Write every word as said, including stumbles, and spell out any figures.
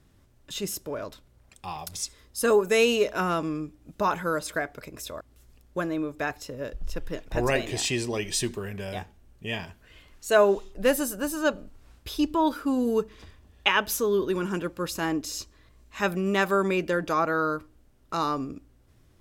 She's spoiled. Obs. So they um, bought her a scrapbooking store when they moved back to, to Pennsylvania. Oh, right, because she's like super into... Yeah. yeah. So this is this is a people who absolutely one hundred percent have never made their daughter um,